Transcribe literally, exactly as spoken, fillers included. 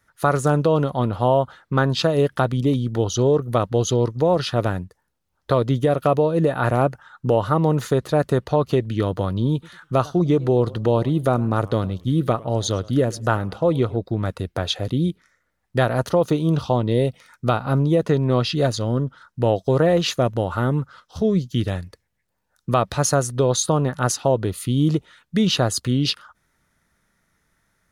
فرزندان آنها منشأ قبیله‌ای بزرگ و بزرگوار شوند تا دیگر قبایل عرب با همان فطرت پاک بیابانی و خوی بردباری و مردانگی و آزادی از بندهای حکومت بشری در اطراف این خانه و امنیت ناشی از آن با قریش و با هم خوی گیرند و پس از داستان اصحاب فیل بیش از پیش